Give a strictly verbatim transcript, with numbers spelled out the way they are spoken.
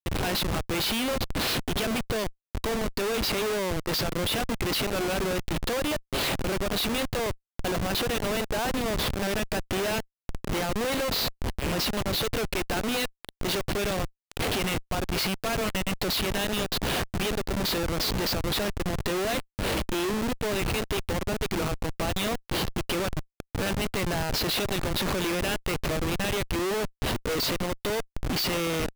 a esos apellidos y que han visto cómo T V I se ha ido desarrollando y creciendo a lo largo de esta historia. El reconocimiento a los mayores de noventa años, una gran cantidad de abuelos, como decimos nosotros, que también ellos fueron quienes participaron en estos cien años viendo cómo se desarrollaba este Montevideo, y un grupo de gente importante que los acompañó y que, bueno, realmente en la sesión del Consejo Deliberante extraordinaria que hubo, eh, se notó y se